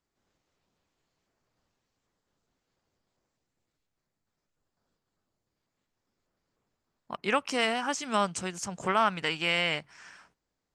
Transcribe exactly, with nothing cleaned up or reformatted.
어, 이렇게 하시면 저희도 참 곤란합니다. 이게